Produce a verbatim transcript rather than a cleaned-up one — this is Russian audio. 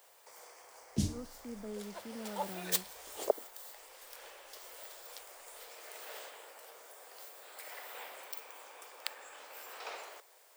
Русские боевики мелодрамы.